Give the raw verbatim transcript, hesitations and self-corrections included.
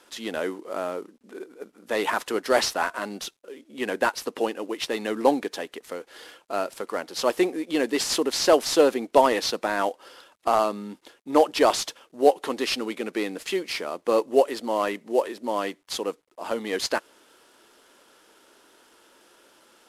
you know, uh, they have to address that, and you know that's the point at which they no longer take it for uh, for granted. So I think you know this sort of self-serving bias about um, not just what condition are we going to be in the future, but what is my what is my sort of homeostatic